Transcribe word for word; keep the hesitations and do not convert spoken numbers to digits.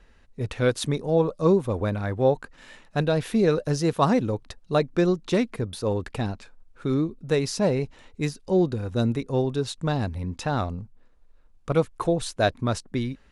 It hurts me all over when I walk, and I feel as if I looked like Bill Jacobs' old cat, who, they say, is older than the oldest man in town. But of course that must be